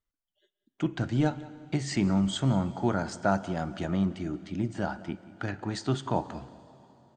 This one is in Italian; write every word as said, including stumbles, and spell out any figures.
Tuttavia, essi non sono ancora stati ampiamente utilizzati per questo scopo.